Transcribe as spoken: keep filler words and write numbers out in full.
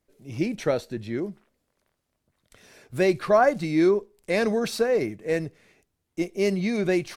he trusted you. They cried to you and were saved, and in you they